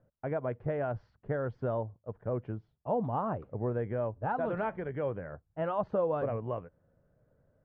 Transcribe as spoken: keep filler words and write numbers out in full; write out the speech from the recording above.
I got my chaos carousel of coaches. Oh, my. Of where they go. That now, looks... They're not going to go there. And also... Uh, but I would love it.